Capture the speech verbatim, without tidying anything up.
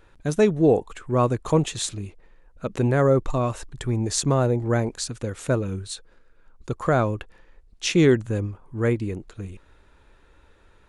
As they walked rather consciously up the narrow path between the smiling ranks of their fellows, the crowd cheered them radiantly.